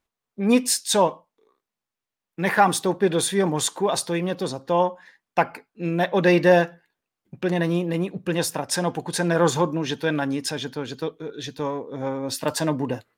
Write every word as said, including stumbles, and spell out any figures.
nic, co nechám vstoupit do svého mozku a stojí mě to za to, tak neodejde, úplně není, není úplně ztraceno, pokud se nerozhodnu, že to je na nic a že to, že to, že to uh, ztraceno bude.